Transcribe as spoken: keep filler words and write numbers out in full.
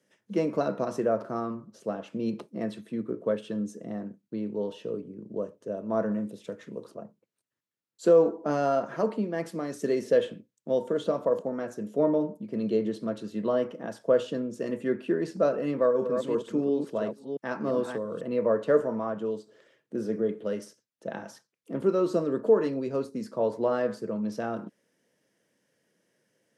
Again, cloudposse.com slash meet, answer a few quick questions, and we will show you what uh, modern infrastructure looks like. So uh, how can you maximize today's session? Well, first off, our format's informal. You can engage as much as you'd like, ask questions, and if you're curious about any of our open source tools like Atmos or any of our Terraform modules, this is a great place to ask. And for those on the recording, we host these calls live, so don't miss out.